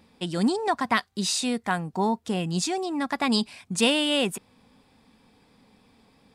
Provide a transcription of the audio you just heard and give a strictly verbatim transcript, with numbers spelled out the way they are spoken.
よにんの方、いっしゅうかん合計にじゅうにんの方に ジェーエー